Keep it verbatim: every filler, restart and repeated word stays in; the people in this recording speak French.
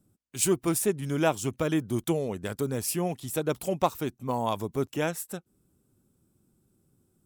Je possède une large palette de tons et d'intonations qui s'adapteront parfaitement à vos podcasts.